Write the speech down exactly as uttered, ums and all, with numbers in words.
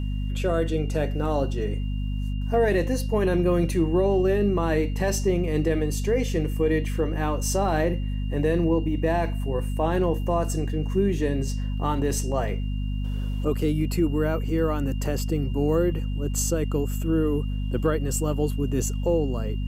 Charging technology. Alright, at this point I'm going to roll in my testing and demonstration footage from outside, and then we'll be back for final thoughts and conclusions on this light. Okay YouTube, we're out here on the testing board. Let's cycle through the brightness levels with this Olight.